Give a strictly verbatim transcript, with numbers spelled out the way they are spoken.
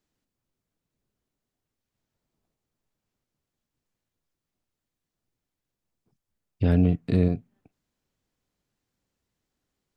Yani e,